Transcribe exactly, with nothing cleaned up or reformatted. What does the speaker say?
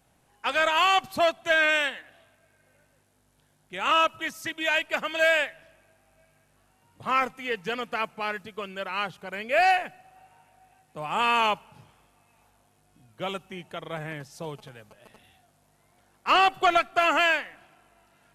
अगर आप सोचते हैं कि आपकी सीबीआई के हमले भारतीय जनता पार्टी को निराश करेंगे तो आप गलती कर रहे हैं सोचने में। आपको लगता है